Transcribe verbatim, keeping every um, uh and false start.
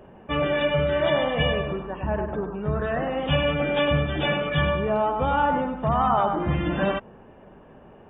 سحرت بنورين يا ظالم فاضل